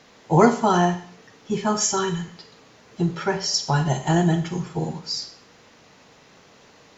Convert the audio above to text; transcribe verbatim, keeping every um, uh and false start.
or a fire, he fell silent, impressed by their elemental force.